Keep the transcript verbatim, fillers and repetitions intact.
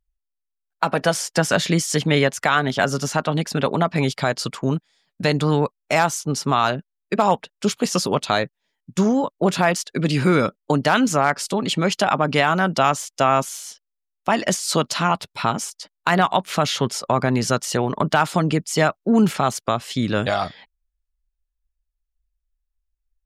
Aber das, das erschließt sich mir jetzt gar nicht. Also das hat doch nichts mit der Unabhängigkeit zu tun. Wenn du erstens mal, überhaupt, du sprichst das Urteil. Du urteilst über die Höhe. Und dann sagst du, und ich möchte aber gerne, dass das, weil es zur Tat passt, eine Opferschutzorganisation, und davon gibt es ja unfassbar viele. Ja.